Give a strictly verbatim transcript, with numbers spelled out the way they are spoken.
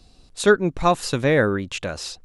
Certain puffs of air reached us.